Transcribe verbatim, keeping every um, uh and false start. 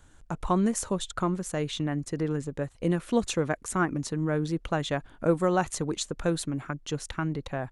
Upon this hushed conversation entered Elizabeth, in a flutter of excitement and rosy pleasure over a letter which the postman had just handed her.